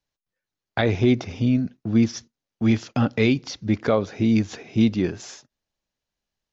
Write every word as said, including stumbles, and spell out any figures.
I hate him with with an H because he is hideous.